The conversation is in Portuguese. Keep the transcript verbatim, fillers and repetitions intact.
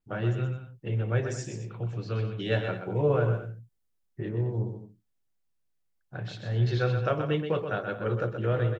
Mas né, ainda mais essa confusão em guerra agora, eu acho que a Índia já não estava bem cotada, agora está pior ainda.